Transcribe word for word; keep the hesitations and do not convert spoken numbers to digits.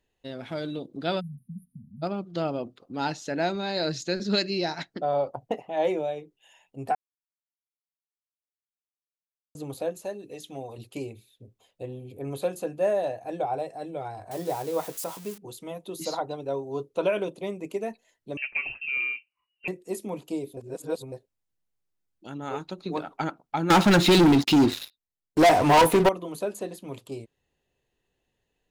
بحاول له جرب. ضرب ضرب، مع السلامة يا أستاذ وديع. اه ايوه ايوه. انت عايز مسلسل اسمه الكيف. ال- المسلسل ده قال له علي قال له ع- قال لي عليه واحد صاحبي وسمعته الصراحه جامد قوي وطلع له ترند كده. لما اسمه الكيف ده. أنا و... أعتقد و... أنا أنا عارف أنا فيلم الكيف. لا، ما هو في برضه مسلسل اسمه الكيف.